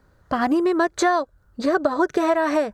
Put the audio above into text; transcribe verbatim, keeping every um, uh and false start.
पानी में मत जाओ, यह बहुत गहरा है।